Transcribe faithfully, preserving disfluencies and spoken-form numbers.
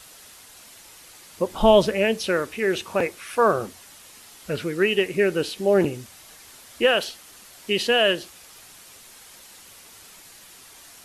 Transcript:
But Paul's answer appears quite firm as we read it here this morning. Yes, he says,